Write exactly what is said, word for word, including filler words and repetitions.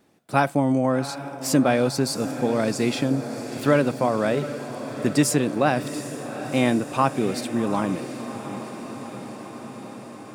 Platform wars, symbiosis of polarization, the threat of the far right, the dissident left, and the populist realignment.